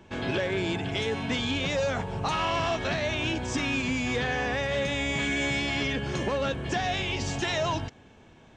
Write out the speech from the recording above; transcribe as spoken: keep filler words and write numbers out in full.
Late in the year of eighty-eight, well, a day still